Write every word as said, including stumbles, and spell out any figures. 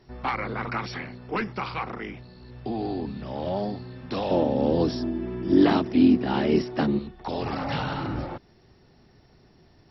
Para largarse. Cuenta, Harry. Uno, dos... La vida es tan corta.